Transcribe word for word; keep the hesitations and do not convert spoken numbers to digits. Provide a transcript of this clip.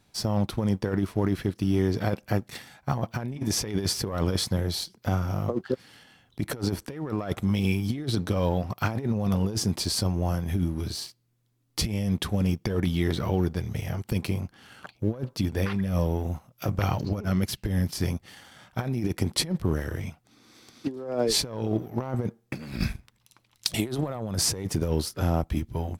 song twenty, thirty, forty, fifty years. I, I, I, I need to say this to our listeners. Uh, okay. Because if they were like me years ago, I didn't want to listen to someone who was ten, twenty, thirty years older than me. I'm thinking, what do they know about what I'm experiencing? I need a contemporary. Right. So, Robin, here's what I want to say to those uh, people.